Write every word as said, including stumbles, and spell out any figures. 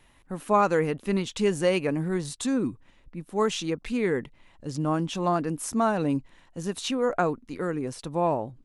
Her father had finished his egg and hers too, before she appeared, as nonchalant and smiling as if she were out the earliest of all.